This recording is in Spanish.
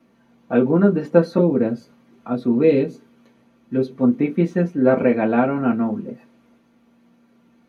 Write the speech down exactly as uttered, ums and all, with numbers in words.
Algunas de estas obras, a su vez, los pontífices las regalaron a nobles.